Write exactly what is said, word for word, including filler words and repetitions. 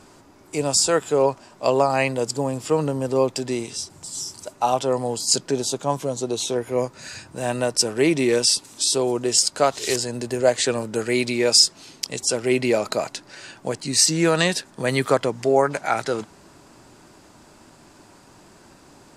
in a circle, a line that's going from the middle to the outermost, to the circumference of the circle, then that's a radius. So this cut is in the direction of the radius. It's a radial cut. What you see on it when you cut a board at a